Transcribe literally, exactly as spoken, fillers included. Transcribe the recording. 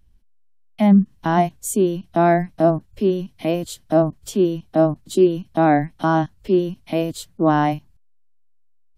M I C R O P H O T O G R A P H Y